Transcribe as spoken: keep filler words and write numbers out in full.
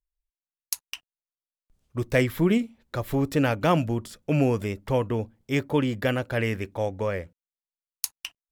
Ruta iburi, kabuti na gumboots umuthi tondu ikuringana kari thi kongoe.